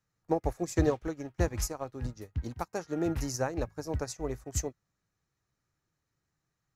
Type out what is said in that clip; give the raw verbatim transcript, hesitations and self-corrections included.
pour fonctionner en plug and play avec Serato D J. Ils partagent le même design, la présentation et les fonctions